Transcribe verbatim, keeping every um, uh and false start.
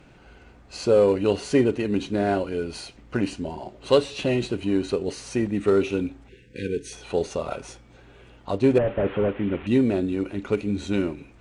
So you'll see that the image now is pretty small. So let's change the view so that we'll see the version at its full size. I'll do that by selecting the View menu and clicking Zoom.